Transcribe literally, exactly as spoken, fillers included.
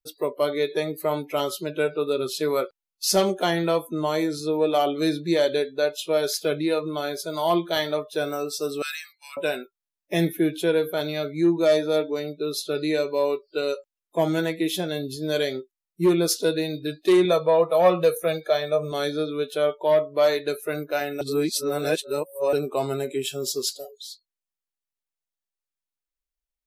propagating from transmitter to the receiver, some kind of noise will always be added. That's why study of noise and all kind of channels is very important. In future, if any of you guys are going to study about uh, communication engineering, you will study in detail about all different kind of noises which are caused by different kind of foreign communication systems.